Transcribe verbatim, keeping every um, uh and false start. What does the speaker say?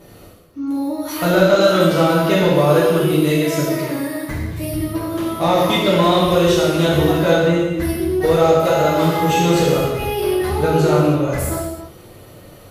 अल्लाह ताला रमज़ान के मुबारक महीने के सदके आपकी तमाम परेशानियां दूर कर दे और आपका दामन खुशियों से भर दे। रमज़ान मुबारक।